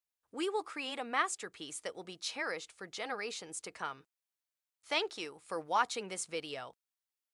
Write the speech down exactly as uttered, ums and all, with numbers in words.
We will create a masterpiece that will be cherished for generations to come. Thank you for watching this video.